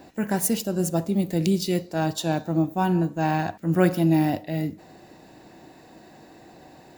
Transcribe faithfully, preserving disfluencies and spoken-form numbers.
Përkatësisht edhe zbatimit të ligjit që promovon dhe për mbrojtjen e